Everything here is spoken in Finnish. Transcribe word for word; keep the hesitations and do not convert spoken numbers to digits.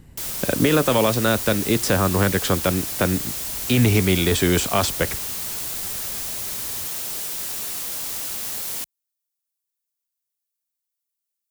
Millä tavalla sä näet tämän itse, Hannu Henriksson, tämän, tämän inhimillisyysaspektin?